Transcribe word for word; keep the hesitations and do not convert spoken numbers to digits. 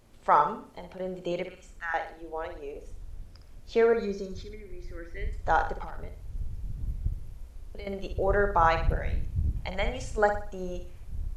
from and put in the database that you want to use. Here we're using human resources dot department. Put in the order by query, and then you select the